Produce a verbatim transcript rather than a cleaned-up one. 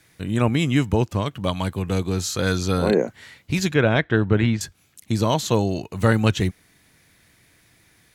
You know, me and you've both talked about Michael Douglas as uh, oh, yeah. he's a good actor, but he's he's also very much a